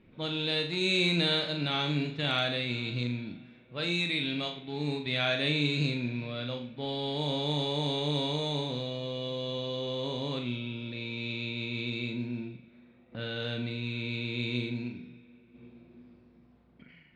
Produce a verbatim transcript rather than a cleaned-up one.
الذين أنعمت عليهم غير المغضوب عليهم ولا الضالين آمين.